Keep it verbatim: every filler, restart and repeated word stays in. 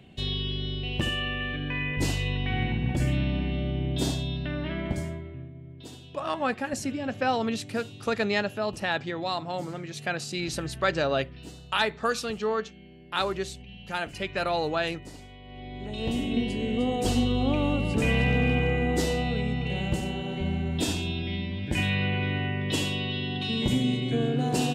Oh, I kind of see the N F L. Let me just c- click on the N F L tab here while I'm home, and let me just kind of see some spreads I like. I personally, George, I would just kind of take that all away.